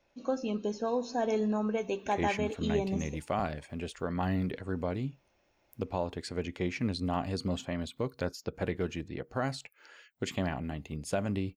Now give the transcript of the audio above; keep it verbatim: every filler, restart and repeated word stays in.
y empezó a usar el nombre de cadáver from nineteen eighty-five. And just to remind everybody, The Politics of Education is not his most famous book. That's The Pedagogy of the Oppressed, which came out in nineteen seventy.